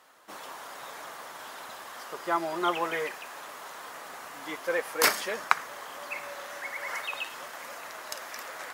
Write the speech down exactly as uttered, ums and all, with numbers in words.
Stocchiamo una volée di tre frecce.